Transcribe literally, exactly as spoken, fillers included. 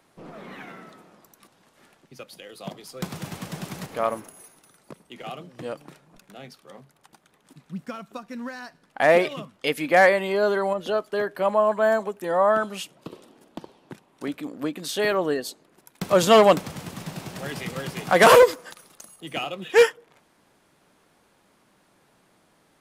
He's upstairs, obviously. Got him. You got him? Yep. Nice, bro. We got a fucking rat. Hey, if you got any other ones up there, come on down with your arms. We can we can settle this. Oh, there's another one. Where is he? Where is he? I got him. You got him?